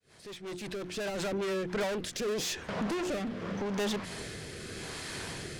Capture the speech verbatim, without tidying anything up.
Te śmieci to przeraża mnie prąd, czynsz. Dużo uderzy.